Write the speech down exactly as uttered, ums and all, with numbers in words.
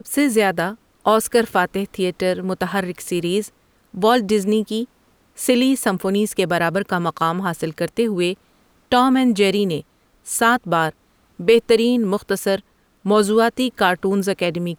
سب سے زیادہ آسکر فاتح تھیٹر متحرک سیریز والٹ ڈزنی کی سلی سمفونیز کے برابر کا مقام حاصل کرتے ہوئے ٹام اینڈ جیری نے سات بار بہترین مختصر موضوعاتی کارٹونز اکیڈمی